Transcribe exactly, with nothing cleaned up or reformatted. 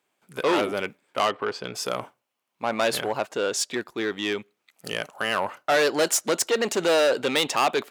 th- oh. rather than a dog person. So my mice yeah. will have to steer clear of you. Yeah. All right, let's let's get into the, the main topic